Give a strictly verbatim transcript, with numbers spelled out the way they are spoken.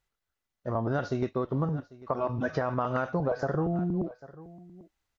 Emang benar sih gitu. Cuman kalau baca manga tuh nggak seru.